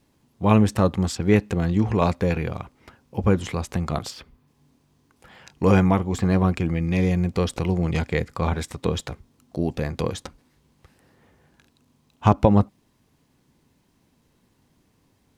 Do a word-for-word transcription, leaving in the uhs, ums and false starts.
valmistautumassa viettämään juhla-ateriaa opetuslasten kanssa. Luen Markuksen evankeliumin neljännentoista luvun jakeet kaksitoista kuusitoista. Happamat